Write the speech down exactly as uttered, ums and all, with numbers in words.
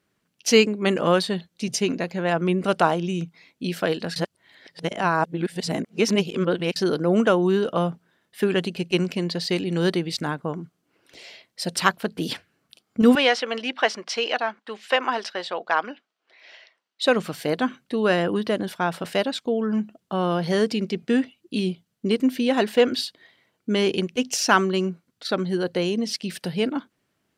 ting, men også de ting, der kan være mindre dejlige i forældres. Der er sidder nogen derude og føler, at de kan genkende sig selv i noget af det, vi snakker om. Så tak for det. Nu vil jeg simpelthen lige præsentere dig. Du er femoghalvtreds år gammel. Så er du forfatter. Du er uddannet fra Forfatterskolen og havde din debut i nitten fireoghalvfems med en digtsamling, som hedder Dagene skifter hænder.